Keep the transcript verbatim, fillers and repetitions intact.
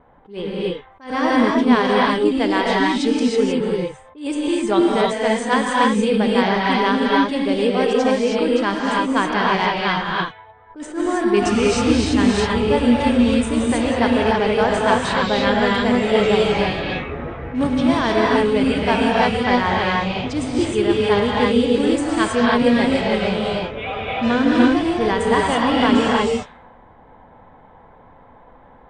फरार मुख्य आरोपी की तलाश में जुटी पुलिस। एसपी डॉक्टर सरसाज सिंह ने बताया कि लाखों के गले और चेहरे को चाकू से काटा गया था। कुसुम और बिजनेश की निशानदेही पर उनके मुंह से सही कपड़े बतौर साक्ष्य बरामद कर लिए गए हैं। मुख्य आरोपी प्रदीप अभी तक फरार है, जिसकी गिरफ्तारी के लिए पुलिस छापेमारी कर रही है। मामले का खुलासा करने वाले